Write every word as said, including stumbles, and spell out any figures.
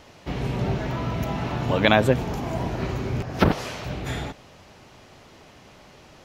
Organize it.